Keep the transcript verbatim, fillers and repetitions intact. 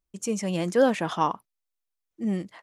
进行研究的时候。嗯，